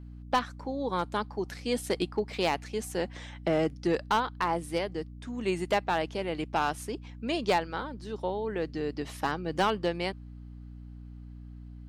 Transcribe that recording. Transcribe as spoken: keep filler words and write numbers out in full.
parcours en tant qu'autrice et co-créatrice euh, de A à Z, de toutes les étapes par lesquelles elle est passée, mais également du rôle de, de femme dans le domaine